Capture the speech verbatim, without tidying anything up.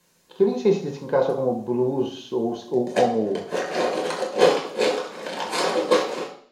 que eu nem sei se ele se encaixa como blues ou, ou como